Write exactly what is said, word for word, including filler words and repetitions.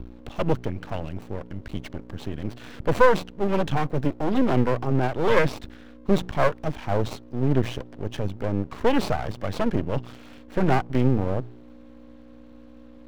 Republican calling for impeachment proceedings. But first, we want to talk with the only member on that list who's part of House leadership, which has been criticized by some people for not being more